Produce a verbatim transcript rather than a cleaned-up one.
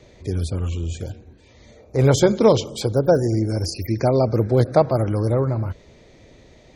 de desarrollo social. En los centros se trata de diversificar la propuesta para lograr una más